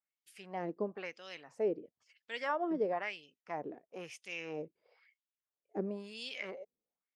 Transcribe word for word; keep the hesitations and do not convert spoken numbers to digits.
final completo de la serie. Pero ya vamos a llegar ahí, Carla. Este, a mí, eh,